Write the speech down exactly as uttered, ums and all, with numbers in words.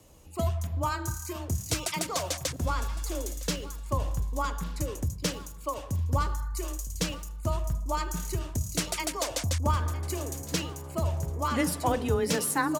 four, one, two, three, and go. One, two, three, four, one, two, three, four, one, two, three, four, one, two, three, and go. One, two, three, four, one. This audio is a sample